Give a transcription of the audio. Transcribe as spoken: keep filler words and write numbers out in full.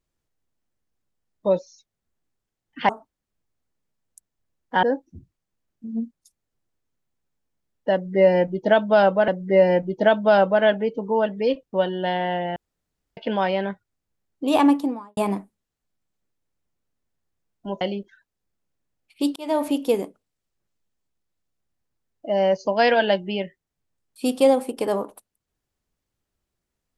بص. عدد. طب بيتربى بره بيتربى بره البيت وجوه البيت ولا أماكن معينة؟ ليه اماكن معينة؟ مختلف. في كده وفي كده. آه، صغير ولا كبير؟ في كده وفي كده برضه.